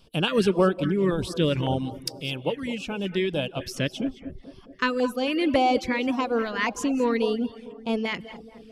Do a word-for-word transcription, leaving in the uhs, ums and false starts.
And I was at work, and you were still at home. And what were you trying to do that upset you? I was laying in bed trying to have a relaxing morning, and that